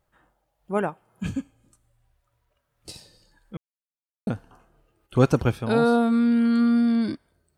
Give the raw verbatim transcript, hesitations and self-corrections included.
Voilà. Toi, ta préférence ? euh...